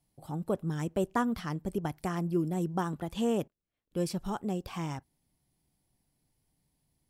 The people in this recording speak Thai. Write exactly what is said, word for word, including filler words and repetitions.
ของกฎหมายไปตั้งฐานปฏิบัติการอยู่ในบางประเทศโดยเฉพาะในแถบ